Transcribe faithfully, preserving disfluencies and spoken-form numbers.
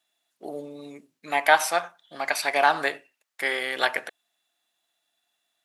un, una casa, una casa grande, que la que